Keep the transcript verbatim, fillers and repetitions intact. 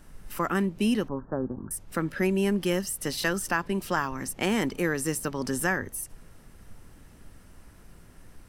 For unbeatable savings, from premium gifts to show-stopping flowers and irresistible desserts.